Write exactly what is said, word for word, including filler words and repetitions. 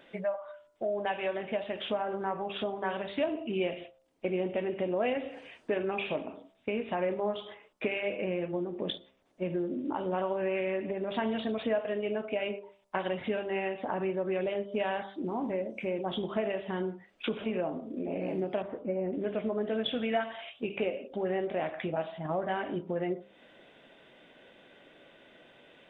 sido una violencia sexual, un abuso, una agresión, y es, evidentemente lo es, pero no solo, ¿sí? Sabemos que, eh, bueno, pues el, a lo largo de, de los años hemos ido aprendiendo que hay agresiones, ha habido violencias, ¿no?, de, que las mujeres han sufrido eh, en, otras, eh, en otros momentos de su vida y que pueden reactivarse ahora y pueden